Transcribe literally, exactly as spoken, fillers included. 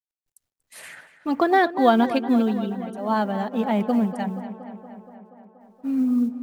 มันก็น่ากลัวเนาะ เทคโนโลยีเนี่ยจะว่าไปแล้ว เอไอก็เหมือนกัน อืม